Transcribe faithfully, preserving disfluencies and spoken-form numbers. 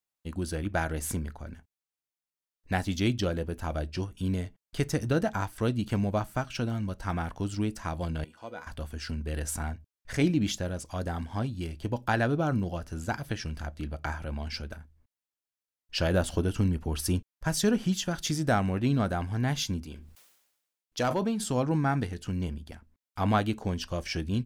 سرمایه‌گذاری بررسی میکنه. نتیجه جالب توجه اینه که تعداد افرادی که موفق شدن با تمرکز روی توانایی‌ها به اهدافشون برسن خیلی بیشتر از آدم‌هاییه که با غلبه بر نقاط ضعفشون تبدیل به قهرمان شدن. شاید از خودتون میپرسین پس چرا هیچ وقت چیزی در مورد این آدم‌ها نشنیدیم؟ جواب این سوال رو من بهتون نمیگم، اما اگه کنجکاو شدین